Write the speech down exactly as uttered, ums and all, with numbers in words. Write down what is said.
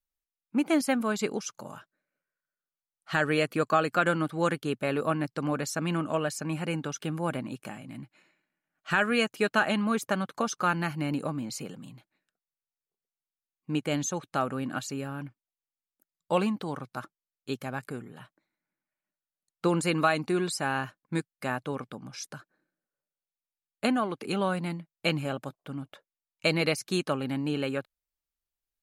Miten sen voisi uskoa? Harriet, joka oli kadonnut vuorikiipeilyonnettomuudessa minun ollessani hädintuskin vuoden ikäinen. Harriet, jota en muistanut koskaan nähneeni omin silmin. Miten suhtauduin asiaan? Olin turta, ikävä kyllä. Tunsin vain tylsää, mykkää turtumusta. En ollut iloinen, en helpottunut, en edes kiitollinen niille, jotka